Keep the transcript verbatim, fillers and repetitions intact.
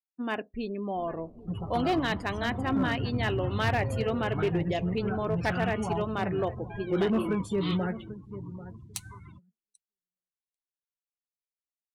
mar piny moro. Onge ng'ata ng'ata ma inyalo mar ratiro mar bedo japiny moro kata ratiro mar loko piny moro.